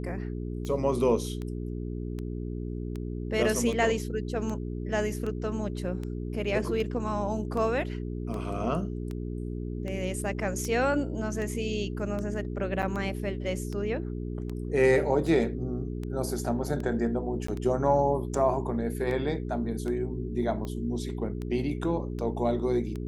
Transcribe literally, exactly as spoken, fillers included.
acá. Somos dos. Pero sí la disfruto, la disfruto mucho. Quería subir como un cover. Ajá. De esa canción. No sé si conoces el programa F L Studio. Eh, oye, nos estamos entendiendo mucho. Yo no trabajo con F L, también soy un, digamos, un músico empírico, toco algo de guitarra.